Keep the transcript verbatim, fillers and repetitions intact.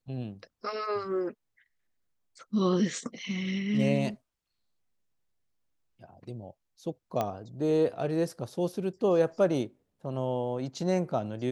うん。うん。そうですね。ね。いや、でも、そっか。で、あれですか、そうすると、やっぱり、その、いちねんかんの留